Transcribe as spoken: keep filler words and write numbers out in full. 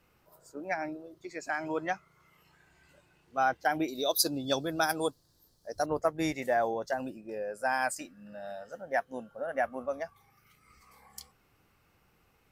xuống ngang chiếc xe sang luôn nhá. Và trang bị thì option thì nhiều miên man luôn. Đấy, tắp lô tắp đi thì đều trang bị da xịn rất là đẹp luôn, có rất là đẹp luôn vâng nhá.